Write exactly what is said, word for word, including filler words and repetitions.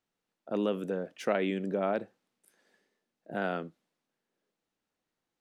I love the triune God. Um,